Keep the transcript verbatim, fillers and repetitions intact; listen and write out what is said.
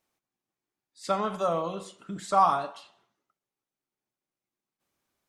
Some of those who saw it